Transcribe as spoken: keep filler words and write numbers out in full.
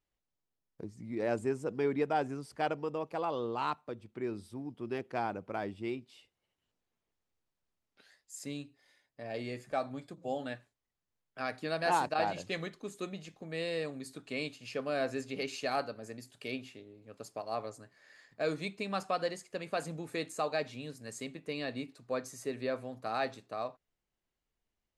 E, às vezes, a maioria das vezes, os caras mandam aquela lapa de presunto, né, cara, pra gente. Sim, é, aí ia ficar muito bom, né? Aqui na minha Ah, cidade a gente cara, tem muito costume de comer um misto quente, a gente chama às vezes de recheada, mas é misto quente, em outras palavras, né? Aí eu vi que tem umas padarias que também fazem buffet de salgadinhos, né? Sempre tem ali que tu pode se servir à vontade e tal.